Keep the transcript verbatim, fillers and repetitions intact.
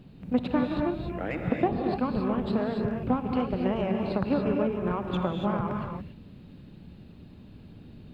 Mister Congressman? Right? Besser's going to lunch, sir, and probably take a nap, so he'll be away from the office for a while.